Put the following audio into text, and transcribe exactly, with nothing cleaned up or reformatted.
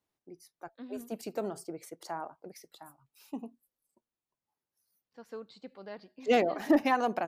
Víc, tak, mm-hmm. víc té přítomnosti bych si přála. To bych si přála. To se určitě podaří. Jo, jo, já na tom pracuji.